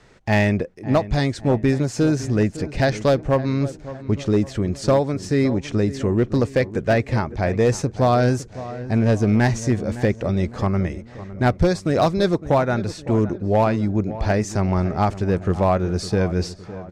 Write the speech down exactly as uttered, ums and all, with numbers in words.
And not paying small businesses leads to cash flow problems, which leads to insolvency, which leads to a ripple effect that they can't pay their suppliers, and it has a massive effect on the economy. Now, personally, I've never quite understood why you wouldn't pay someone after they've provided a service